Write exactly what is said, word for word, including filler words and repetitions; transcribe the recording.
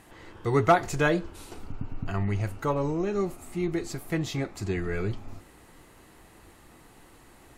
But we're back today, and we have got a little few bits of finishing up to do really.